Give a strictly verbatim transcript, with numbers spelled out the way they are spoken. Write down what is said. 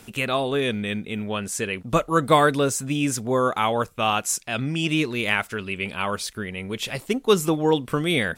get all in, in in one sitting. But regardless, these were our thoughts immediately after leaving our screening, which I think was the world premiere.